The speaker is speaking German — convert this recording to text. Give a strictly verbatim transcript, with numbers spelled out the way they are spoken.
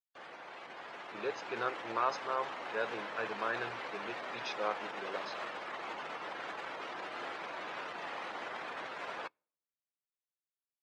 Die letztgenannten Maßnahmen werden im Allgemeinen den Mitgliedstaaten überlassen.